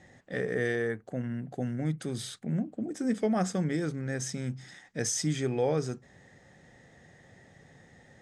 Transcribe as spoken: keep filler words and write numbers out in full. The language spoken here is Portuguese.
é, é, com, com muitos, com, mu- com muitas informações mesmo, né? Assim, é sigilosa.